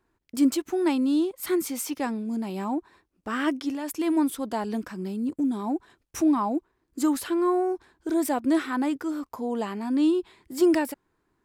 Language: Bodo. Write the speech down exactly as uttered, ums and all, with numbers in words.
दिन्थिफुंनायनि सानसे सिगां मोनायाव बा गिलास लेमन स'डा लोंखांनायनि उनाव फुंआव जौसाङाव रोजाबनो हानाय गोहोखौ लानानै जिंगा जा